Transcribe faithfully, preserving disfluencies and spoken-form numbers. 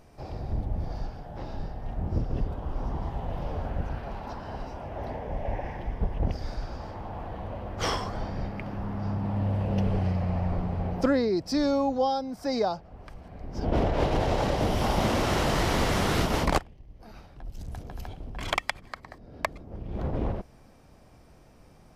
Three, two, one, see ya.